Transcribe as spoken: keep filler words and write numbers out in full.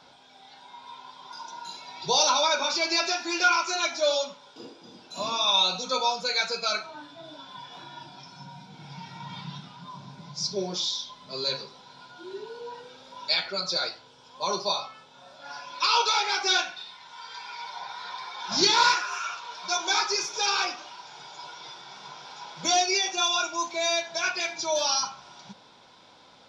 বল হাওয়ায় ভাসিয়ে দিয়েছেন, ফিল্ডার আছেন একজন, দুটো বাউন্সে গেছে তার। স্কোরস লেভেল, এক রান চাই। মারুফা আউট হয়ে গেছেন। Yes, the match is tied. বেরিয়ে যাওয়ার মুখে ব্যাটের ছোঁয়া।